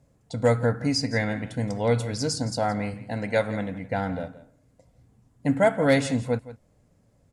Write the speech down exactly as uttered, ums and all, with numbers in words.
to broker a peace agreement between the Lord's Resistance Army and the government of Uganda. In preparation for